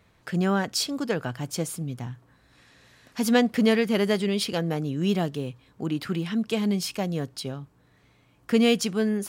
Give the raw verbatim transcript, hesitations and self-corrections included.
그녀와 친구들과 같이 했습니다. 하지만 그녀를 데려다주는 시간만이 유일하게 우리 둘이 함께하는 시간이었죠. 그녀의 집은